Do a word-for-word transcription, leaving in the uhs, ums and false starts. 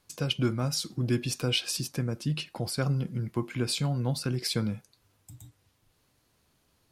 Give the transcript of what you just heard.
Le dépistage de masse ou dépistage systématique concerne une population non sélectionnée.